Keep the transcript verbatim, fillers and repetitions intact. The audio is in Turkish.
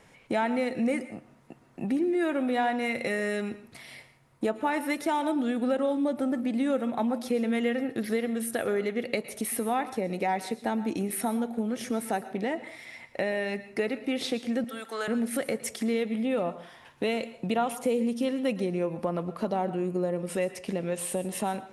Yani ne bilmiyorum yani e, yapay zekanın duyguları olmadığını biliyorum ama kelimelerin üzerimizde öyle bir etkisi var ki hani gerçekten bir insanla konuşmasak bile e, garip bir şekilde duygularımızı etkileyebiliyor. Ve biraz tehlikeli de geliyor bu bana bu kadar duygularımızı etkilemesi. Hani sen